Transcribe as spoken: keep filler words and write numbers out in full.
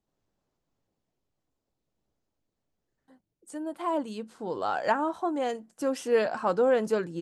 真的太离谱了。然后后面就是好多人就离